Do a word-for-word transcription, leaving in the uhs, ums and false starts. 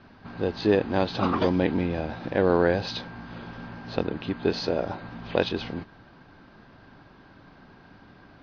That's it. Now it's time to go make me a air arrest, something to keep this uh, fletches from